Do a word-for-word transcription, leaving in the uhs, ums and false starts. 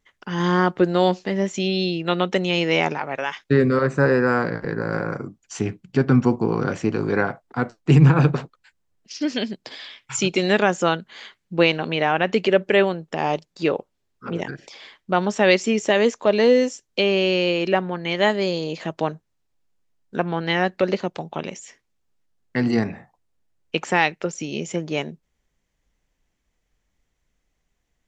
Ah, pues no, es así, no, no tenía idea, la verdad. Sí, no, esa era, era, sí, yo tampoco así lo hubiera atinado. Sí, tienes razón. Bueno, mira, ahora te quiero preguntar yo. A Mira, ver, vamos a ver si sabes cuál es eh, la moneda de Japón. La moneda actual de Japón, ¿cuál es? el yen. Exacto, sí, es el yen.